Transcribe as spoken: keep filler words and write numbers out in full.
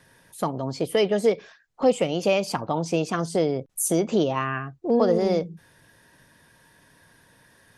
送东西，所以就是会选一些小东西，像是磁铁啊，嗯、或者是